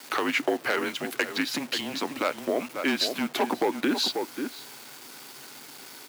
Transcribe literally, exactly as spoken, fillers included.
encourage all parents with existing teens on platform is to talk about this.